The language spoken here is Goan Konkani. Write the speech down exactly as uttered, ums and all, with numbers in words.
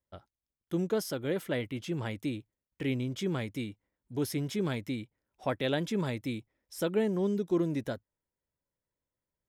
तुमकां सगळे फ्लायटीची म्हायती, ट्रेनींची म्हायती, बसींची म्हायती, हॉटेलांची म्हायती, सगळें नोंद करून दितात.